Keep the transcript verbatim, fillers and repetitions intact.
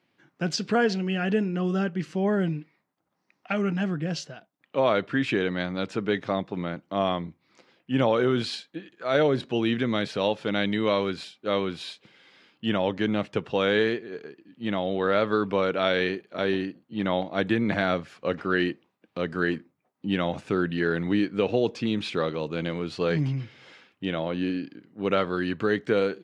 That's surprising to me. I didn't know that before, and I would have never guessed that. Oh, I appreciate it, man. That's a big compliment. Um, you know, it was, I always believed in myself, and I knew I was, I was, you know, good enough to play, you know, wherever, but I, I, you know, I didn't have a great, a great, you know, third year, and we, the whole team struggled, and it was like, mm-hmm. you know, you, whatever, you break the,